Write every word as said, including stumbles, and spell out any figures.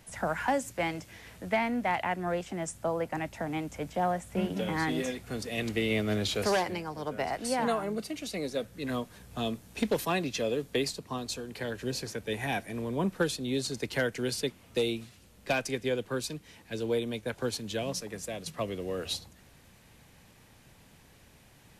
her husband, then that admiration is slowly going to turn into jealousy. Mm-hmm. and yeah, it becomes envy, and then it's just threatening a little bit. Yeah. You know, and what's interesting is that, you know, um, people find each other based upon certain characteristics that they have, and when one person uses the characteristic they got to get the other person as a way to make that person jealous, I guess that is probably the worst.